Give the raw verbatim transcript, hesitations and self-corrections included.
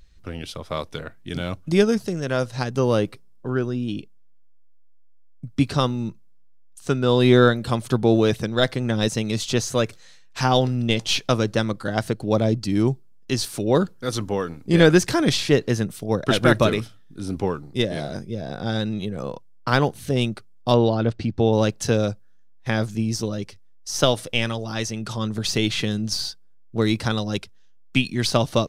putting yourself out there, you know? The other thing that I've had to like really become familiar and comfortable with and recognizing is just like how niche of a demographic what I do is for. That's important. You yeah. know, this kind of shit isn't for everybody. Is important. Yeah, yeah, yeah. And, you know, I don't think a lot of people like to have these like self-analyzing conversations where you kind of like beat yourself up